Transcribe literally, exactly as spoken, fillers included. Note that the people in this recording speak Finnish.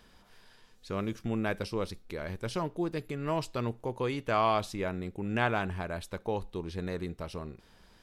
Se on yksi mun näitä suosikkiaiheita. Se on kuitenkin nostanut koko Itä-Aasian niin kuin nälänhädästä kohtuullisen elintason